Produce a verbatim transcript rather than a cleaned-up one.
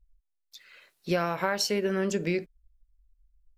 Ya her şeyden önce büyük